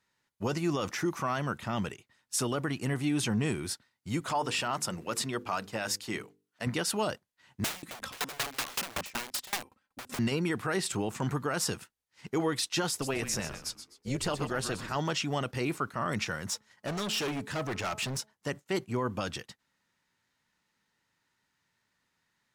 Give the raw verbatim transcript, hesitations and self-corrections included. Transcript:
Whether you love true crime or comedy, celebrity interviews or news, you call the shots on what's in your podcast queue. And guess what? Now you can call the insurance too with the Name Your Price tool from Progressive. It works just the way it sounds. You tell Progressive how much you want to pay for car insurance, and they'll show you coverage options that fit your budget.